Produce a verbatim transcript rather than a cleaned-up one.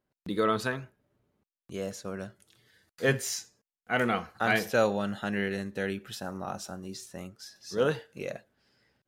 You get what I'm saying? Yeah, sort of. It's, I don't know. I'm I, still one hundred thirty percent lost on these things. So, really? Yeah.